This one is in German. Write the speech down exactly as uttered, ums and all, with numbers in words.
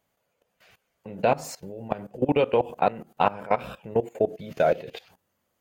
Und das, wo mein Bruder doch an Arachnophobie leidet.